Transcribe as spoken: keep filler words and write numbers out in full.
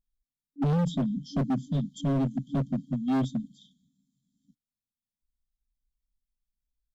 Also should reflect all of the people who use it.